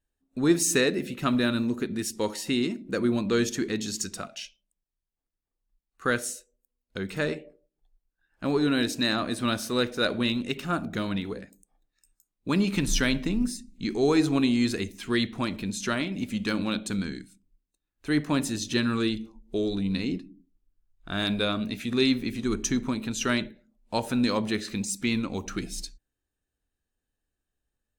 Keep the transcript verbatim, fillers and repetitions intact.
We've said, if you come down and look at this box here, that we want those two edges to touch. Press OK. And what you'll notice now is when I select that wing, it can't go anywhere. When you constrain things, you always want to use a three-point constraint if you don't want it to move. Three points is generally all you need. And um, if you leave, if you do a two-point constraint, often the objects can spin or twist.